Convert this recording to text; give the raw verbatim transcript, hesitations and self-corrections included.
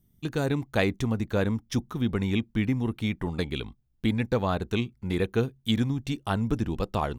ക്കാരും കയറ്റുമതിക്കാരും ചുക്ക് വിപണിയിൽ പിടിമുറുക്കിയിട്ടുണ്ടെങ്കിലും പിന്നിട്ട വാരത്തിൽ നിരക്ക് ഇരുന്നൂറ്റി അൻപത് രൂപ താഴ്ന്നു